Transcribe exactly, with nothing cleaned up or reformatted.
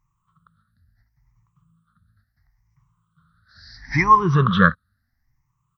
Fuel is injected.